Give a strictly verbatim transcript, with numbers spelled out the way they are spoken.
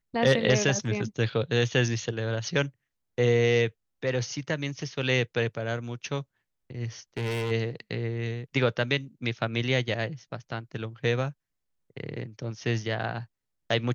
La E- ese es mi celebración. festejo, esa es mi celebración. Eh, pero sí también se suele preparar mucho. Este, eh, digo, también mi familia ya es bastante longeva, eh, entonces ya hay